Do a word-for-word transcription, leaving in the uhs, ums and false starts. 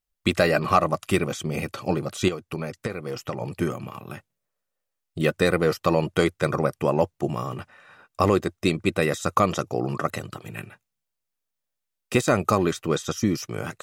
Pitäjän harvat kirvesmiehet olivat sijoittuneet terveystalon työmaalle. Ja terveystalon töitten ruvettua loppumaan, aloitettiin pitäjässä kansakoulun rakentaminen. Kesän kallistuessa syysmyöhäksi